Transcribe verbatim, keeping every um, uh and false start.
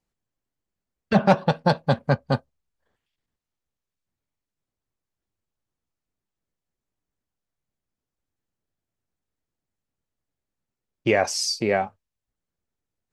Yes, yeah.